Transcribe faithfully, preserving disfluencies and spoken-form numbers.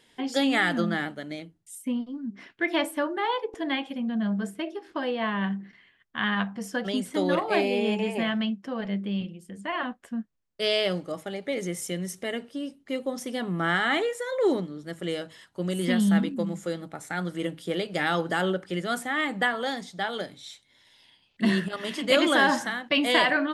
ganhado Imagina. nada, né? Sim, porque é seu mérito, né, querendo ou não. Você que foi a, a pessoa que Mentor, ensinou ali eles, né, a é. mentora deles, exato. É, igual eu falei para eles, esse ano espero que, que eu consiga mais alunos, né? Falei, ó, como eles já sabem como Sim. foi ano passado, viram que é legal, dá, lan- porque eles vão assim, ah, dá lanche, dá lanche. E realmente deu Eles só lanche, sabe? pensaram É, no